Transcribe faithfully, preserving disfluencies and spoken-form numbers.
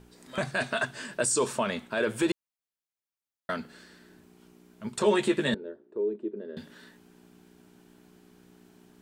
That's so funny. I had a video. I'm totally keeping it in there. Totally keeping it in.